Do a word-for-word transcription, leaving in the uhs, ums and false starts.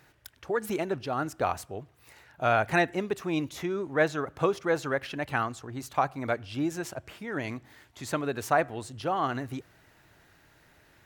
Towards the end of John's gospel, uh, kind of in between two resur- post-resurrection accounts where he's talking about Jesus appearing to some of the disciples, John, the